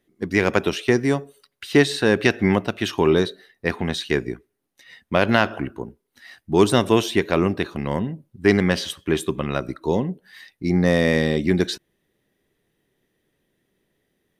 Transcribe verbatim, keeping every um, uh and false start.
επειδή αγαπάτε το σχέδιο, ποιες, ποια τμήματα, ποιες σχολές έχουν σχέδιο. Μαρίνα, άκου λοιπόν. Μπορείς να δώσεις για καλών τεχνών, δεν είναι μέσα στο πλαίσιο των πανελλαδικών, είναι, γίνονται